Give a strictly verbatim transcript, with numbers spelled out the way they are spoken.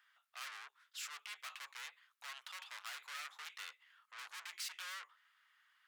আৰু শ্ৰুতি পাঠকে কণ্ঠত সহায় কৰাৰ সৈতে ৰঘু দীক্ষিতৰ